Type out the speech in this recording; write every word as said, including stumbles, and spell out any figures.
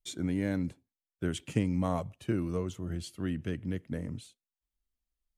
in the end, there's King Mob too. Those were his three big nicknames.